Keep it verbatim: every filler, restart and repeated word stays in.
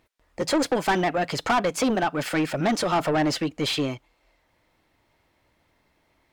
The TalkSport Fan Network is proudly teaming up with Free for Mental Health Awareness Week this year.